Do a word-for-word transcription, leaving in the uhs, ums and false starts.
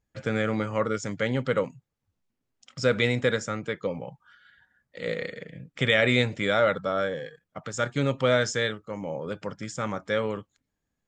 tener un mejor desempeño, pero, o sea, es bien interesante como eh, crear identidad, ¿verdad? Eh, a pesar que uno pueda ser como deportista amateur,